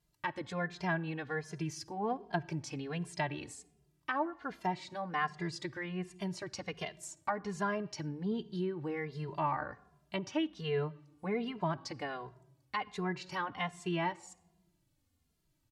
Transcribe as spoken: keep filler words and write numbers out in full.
at the Georgetown University School of Continuing Studies. Our professional master's degrees and certificates are designed to meet you where you are and take you where you want to go. At Georgetown S C S,